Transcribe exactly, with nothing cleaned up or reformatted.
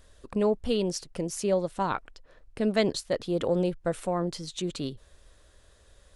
took no pains to conceal the fact, convinced that he had only performed his duty.